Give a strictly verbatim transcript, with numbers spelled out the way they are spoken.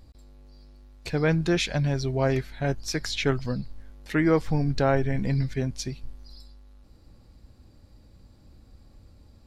Cavendish and his wife had six children, three of whom died in infancy.